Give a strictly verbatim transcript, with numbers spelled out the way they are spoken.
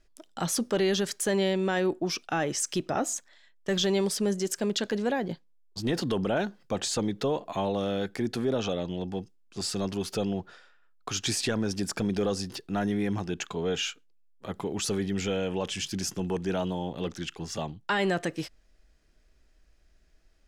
A super je, že v cene majú už aj skipas, takže nemusíme s deckami čakať v rade. Znie to dobré, páči sa mi to, ale kedy to vyraža ráno, lebo zase na druhú stranu, akože či stiame s deckami doraziť na nevý MHDčko, vieš, ako už sa vidím, že vlačím štyri snowboardy ráno električkou sám. Aj na takých